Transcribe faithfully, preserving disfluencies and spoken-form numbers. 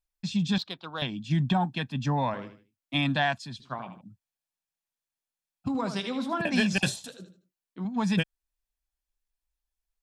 you just get the rage. You don't get the joy. And that's his problem. Who was it? It was one of these. This, was it?